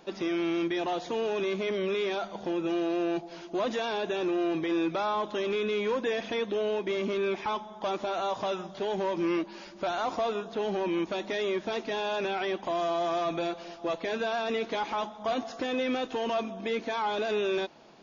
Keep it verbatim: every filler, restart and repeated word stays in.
برسولهم ليأخذوه وجادلوا بالباطل ليدحضوا به الحق فأخذتهم فأخذتهم فكيف كان عقاب وكذلك حقت كلمة ربك على الذين